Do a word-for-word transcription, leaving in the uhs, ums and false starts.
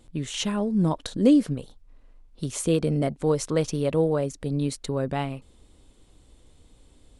"You shall not leave me," he said in that voice Letty had always been used to obey.